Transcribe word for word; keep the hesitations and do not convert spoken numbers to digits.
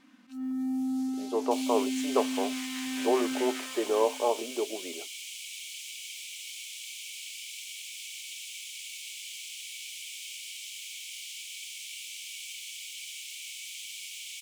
Ils ont ensemble six enfants, dont le comte ténor Henri de Rouville.